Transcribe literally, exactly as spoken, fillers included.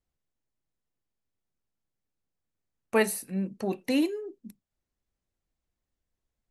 Pues mm, Putin,